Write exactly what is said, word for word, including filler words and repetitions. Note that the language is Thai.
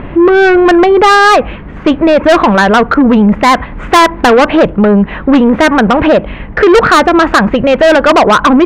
มึงมันไม่ได้ซิกเนเจอร์ของร้านเราคือวิงแซบแซบแปลว่าเผ็ดมึงวิงแซบมันต้องเผ็ดคือลูกค้าจะมาสั่งซิกเนเจอร์แล้วก็บอกว่าเอาไม่